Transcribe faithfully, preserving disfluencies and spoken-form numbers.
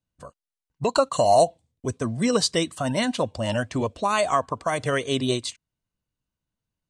Book a call with the Real Estate Financial Planner to apply our proprietary eighty-eight